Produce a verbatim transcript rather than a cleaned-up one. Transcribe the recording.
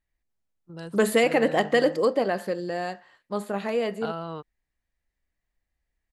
بس بس هي كانت قتّالة قُتلة في المسرحية دي. آه.